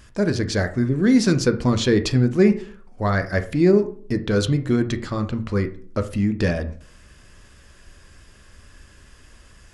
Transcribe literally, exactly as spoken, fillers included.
That is exactly the reason, said Planchet timidly, why I feel it does me good to contemplate a few dead.